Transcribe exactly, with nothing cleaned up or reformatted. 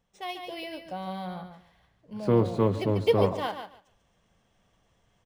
才というか、そうもう、でそうそうでもそさ、